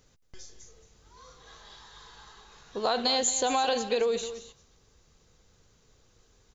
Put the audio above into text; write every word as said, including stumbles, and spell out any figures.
ладно я сама разберусь